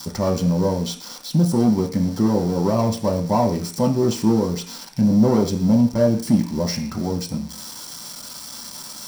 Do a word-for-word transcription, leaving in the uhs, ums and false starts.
The Tarzan arose. Smith Oldwick and the girl were aroused by a volley of thunderous roars and the noise of many padded feet rushing towards them.